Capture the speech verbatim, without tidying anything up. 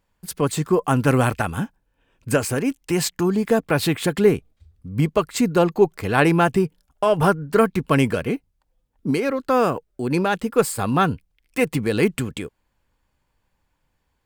पछिको अन्तर्वार्तामा जसरी त्यस टोलीका प्रशिक्षकले विपक्षी दलको खेलाडीमाथि अभद्र टिप्पणी गरे, मेरो त उनीमाथिको सम्मान त्यतिबेलै टुट्यो।